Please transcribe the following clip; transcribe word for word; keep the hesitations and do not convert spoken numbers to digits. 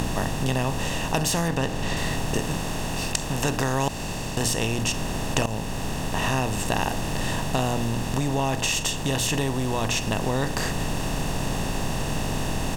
you know? I'm sorry, but the girls this age don't have that. Um, we watched, yesterday we watched Network.